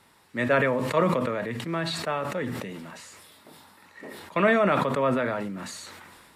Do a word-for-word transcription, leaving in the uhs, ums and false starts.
メダルを取ることができましたと言っています。このようなことわざがあります。